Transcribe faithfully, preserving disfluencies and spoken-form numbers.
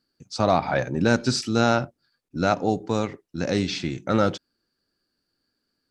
صراحة يعني لا تسلا لا أوبر لا أي شيء. أنا